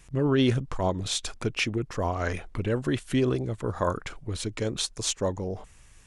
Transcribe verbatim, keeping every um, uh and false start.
Marie had promised that she would try, but every feeling of her heart was against the struggle.